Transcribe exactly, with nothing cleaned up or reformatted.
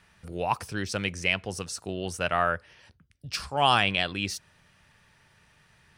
walk through some examples of schools that are trying at least